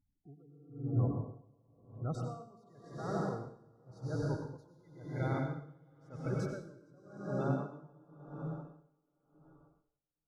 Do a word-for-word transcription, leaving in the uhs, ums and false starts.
No. Na slávnostiach stánov a sviatkoch osvetenia chrámu sa predstavil celému národu